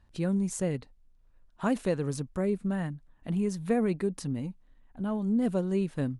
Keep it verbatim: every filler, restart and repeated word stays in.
He only said, "Highfeather is a brave man, and he is very good to me, and I will never leave him."